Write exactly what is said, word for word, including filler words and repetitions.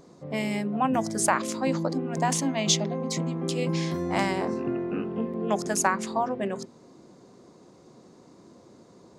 ما نقطه ضعف‌های خودمون رو دست می‌گیریم و انشالله میتونیم که نقطه ضعف‌ها رو به نقطه